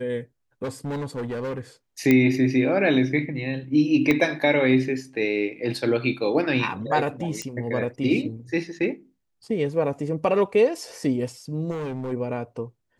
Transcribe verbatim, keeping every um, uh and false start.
de los monos aulladores. Sí, sí, sí, órale, qué genial. ¿Y, y qué tan caro es este el zoológico? Bueno, y Ah, baratísimo, sí, baratísimo. sí, sí, sí. Sí, es baratísimo. Para lo que es, sí, es muy, muy barato.